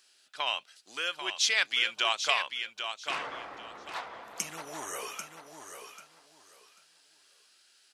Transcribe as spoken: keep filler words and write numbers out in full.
live with champion dot com. In a world, in a world